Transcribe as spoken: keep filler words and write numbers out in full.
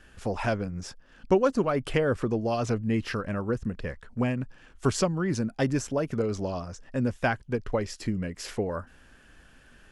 Full heavens. But what do I care for the laws of nature and arithmetic when, for some reason, I dislike those laws and the fact that twice two makes four?